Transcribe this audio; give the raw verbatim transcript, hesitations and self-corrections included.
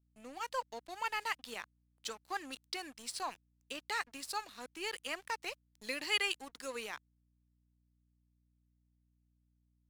ᱱᱚᱣᱟ ᱫᱚ ᱚᱯᱚᱢᱟᱱ ᱟᱱᱟᱜ ᱜᱮᱭᱟ ᱡᱚᱠᱷᱚᱱ ᱢᱤᱫᱴᱟᱝ ᱫᱤᱥᱚᱢ ᱮᱴᱟᱜ ᱫᱤᱥᱚᱢ ᱦᱟᱹᱛᱭᱟᱹᱨ ᱮᱢ ᱠᱟᱛᱮ ᱞᱟᱹᱲᱦᱟᱹᱭ ᱨᱮᱭ ᱩᱫᱽᱜᱟᱹᱣ ᱮᱭᱟ ᱾